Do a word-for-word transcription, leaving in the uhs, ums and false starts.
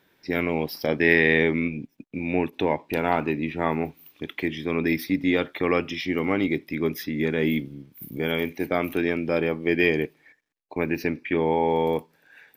siano state mh, molto appianate, diciamo, perché ci sono dei siti archeologici romani che ti consiglierei veramente tanto di andare a vedere, come ad esempio